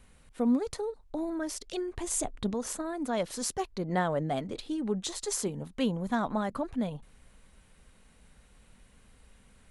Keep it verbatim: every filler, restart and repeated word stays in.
From little, almost imperceptible signs I have suspected now and then that he would just as soon have been without my company.